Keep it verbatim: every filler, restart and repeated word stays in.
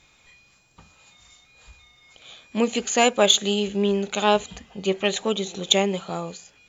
мы фиксай пошли в minecraft где происходит случайный хаос